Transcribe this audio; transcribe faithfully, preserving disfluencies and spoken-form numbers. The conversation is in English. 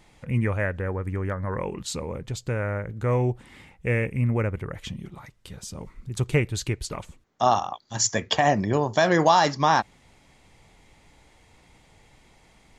in your head, uh, whether you're young or old. So uh, just uh, go uh, in whatever direction you like. Yeah, so it's okay to skip stuff. Ah, Master Ken, you're a very wise man.